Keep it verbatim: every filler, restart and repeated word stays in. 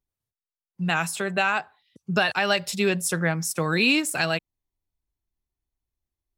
mastered that, but I like to do Instagram stories. I like